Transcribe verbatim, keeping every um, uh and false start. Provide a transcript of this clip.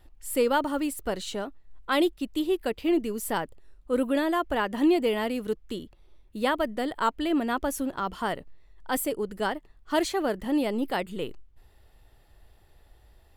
सेवाभावी स्पर्श आणि कितीही कठीण दिवसात रुग्णाला प्राधान्य देणारी वृत्ती याबद्दल आपले मनापासून आभार, असे उद्गार हर्ष वर्धन यांनी काढले.